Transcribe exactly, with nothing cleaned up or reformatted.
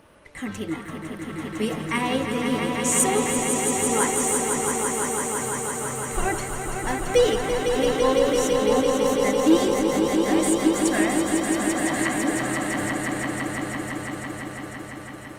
Continue. We add soap rice. Put a big tablespoon of the beef in the stir.